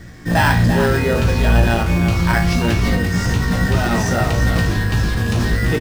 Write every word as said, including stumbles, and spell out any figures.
back to where your vagina actually is. Well, so.